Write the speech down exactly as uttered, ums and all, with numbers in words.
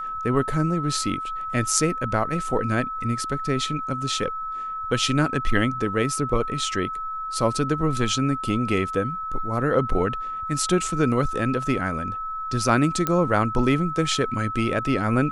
They were kindly received, and stayed about a fortnight in expectation of the ship. But she not appearing, they raised their boat a streak, salted the provision the king gave them, put water aboard, and stood for the north end of the island, designing to go around, believing their ship might be at the island